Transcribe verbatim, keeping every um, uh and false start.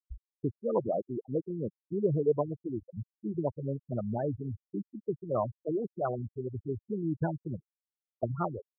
To celebrate the opening of School Ahead on the Citizen, is offering an amazing fifty percent off all selling services to new customers. And hurry,